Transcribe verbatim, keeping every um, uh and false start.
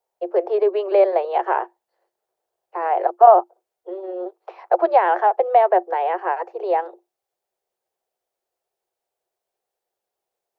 มีพื้นที่ได้วิ่งเล่นอะไรอย่างเงี้ยค่ะใช่แล้วก็ อืมแล้วคุณอย่างล่ะคะเป็นแมวแบบไหนอะคะที่เลี้ยง